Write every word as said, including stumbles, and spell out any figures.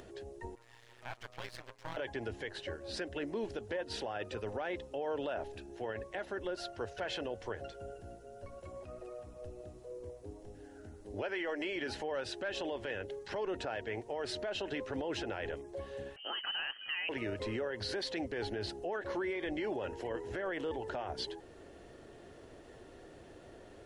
After placing the product in the fixture, simply move the bed slide to the right or left for an effortless professional print. Whether your need is for a special event, prototyping, or specialty promotion item, value to your existing business or create a new one for very little cost.